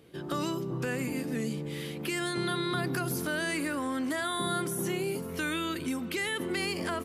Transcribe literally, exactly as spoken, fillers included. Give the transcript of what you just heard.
Oh baby, giving up my ghost for you. Now I'm see through. You give me a